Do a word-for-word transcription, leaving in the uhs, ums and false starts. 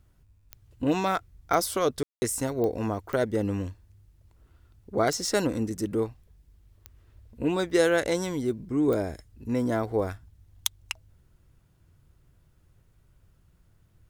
Nwoma asorɔtoo esia wɔ nwomakorabea no mu. Wɔahyehyɛ no ndendendo. Nwoma biara enyim yɛ blue a n'enyi ahoa.